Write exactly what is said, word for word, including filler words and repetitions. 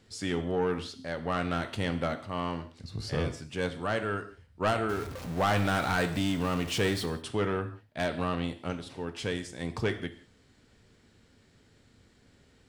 see awards at why not cam dot com. That's what's and up. Suggest writer writer why not I D Rami Chase or Twitter at Rami underscore Chase and click the